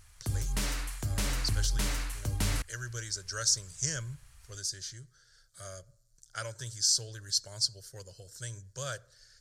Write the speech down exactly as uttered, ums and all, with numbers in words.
plate, especially, you know, everybody's addressing him for this issue. Uh, I don't think he's solely responsible for the whole thing, but